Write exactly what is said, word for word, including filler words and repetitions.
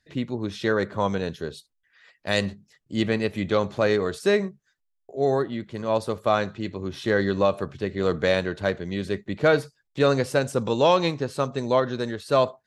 people who share a common interest. And even if you don't play or sing, or you can also find people who share your love for a particular band or type of music, because feeling a sense of belonging to something larger than yourself